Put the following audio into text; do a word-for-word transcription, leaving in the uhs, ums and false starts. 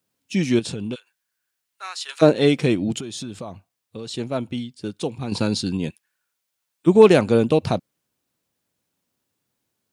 拒绝承认。那嫌犯 A 可以无罪释放，而嫌犯 B 则重判三十年。如果两个人都坦